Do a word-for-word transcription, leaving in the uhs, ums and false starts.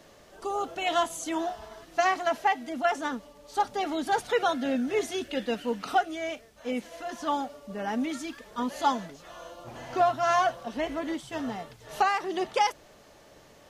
Coopération, faire la fête des voisins. Sortez vos instruments de musique de vos greniers et faisons de la musique ensemble. Chorale révolutionnaire. Faire une caisse